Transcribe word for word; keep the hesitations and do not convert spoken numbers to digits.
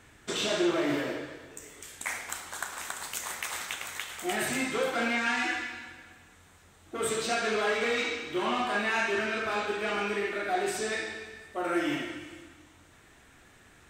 शब्द लगाई जाए। ऐसी दो कन्याएं को शिक्षा दिलवाई गई। दोनों कन्याएं देवेंद्र पाल विद्या मंदिर इंटर कॉलेज से पढ़ रही हैं।